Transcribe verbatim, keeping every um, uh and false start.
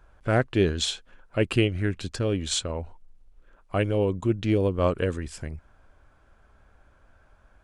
Fact is, I came here to tell you so. I know a good deal about everything.